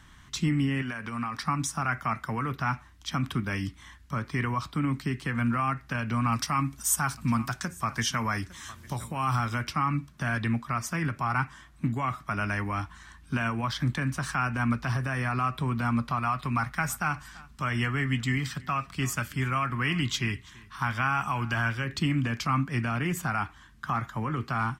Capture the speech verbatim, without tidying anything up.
ټیم یې له ډونالد ټرمپ سره کار کولو ته چمتو دی. په تیر وختونو کې کیوین راد د ډونالد ټرمپ سخت منتقد پاتې شوی. په خو هغه ټرمپ د دیموکراسي لپاره ګواښ بللی و. له واشنگټن څخه د متحده ایالاتو د مطالعاتو مرکز ته په یو ویډیویي خطاب کې سفیر راد ویلي چې هغه او د هغه ټیم د ټرمپ ادارې سره کار کولو ته